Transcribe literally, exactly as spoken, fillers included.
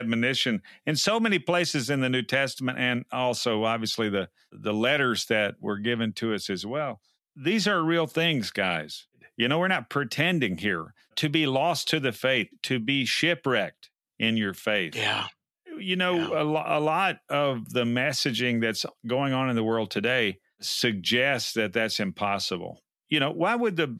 admonition in so many places in the New Testament, and also obviously the, the letters that were given to us as well. These are real things, guys. You know, we're not pretending here. To be lost to the faith, to be shipwrecked in your faith. Yeah. You know, yeah. a, a lot of the messaging that's going on in the world today suggests that that's impossible. You know, why would the